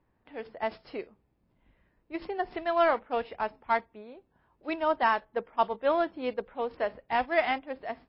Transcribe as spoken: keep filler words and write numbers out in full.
S two. Using a similar approach as part B, we know that the probability the process ever enters S